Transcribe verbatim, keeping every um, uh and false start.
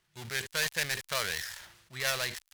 Uber Taitem et Tarech. We are like